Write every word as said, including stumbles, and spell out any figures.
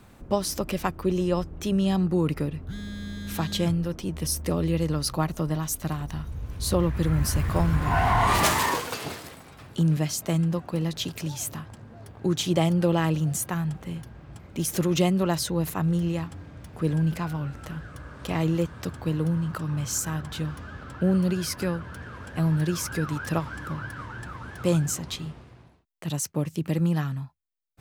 posto che fa quegli ottimi hamburger, facendoti distogliere lo sguardo dalla strada solo per un secondo, investendo quella ciclista, uccidendola all'istante, distruggendo la sua famiglia quell'unica volta che hai letto quell'unico messaggio. Un rischio è un rischio di troppo. Pensaci. Trasporti per Milano.